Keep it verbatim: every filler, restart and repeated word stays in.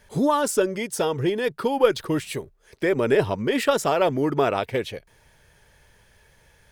હું આ સંગીત સાંભળીને ખૂબ જ ખુશ છું. તે મને હંમેશા સારા મૂડમાં રાખે છે.